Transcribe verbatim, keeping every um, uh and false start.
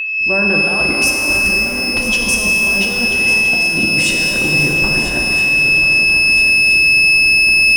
Learn about yourself. Potential self-pleasure. You share it with your partner.